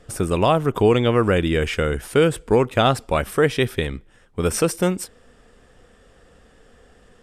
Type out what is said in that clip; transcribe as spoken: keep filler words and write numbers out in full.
This is a live recording of a radio show, first broadcast by Fresh F M, with assistance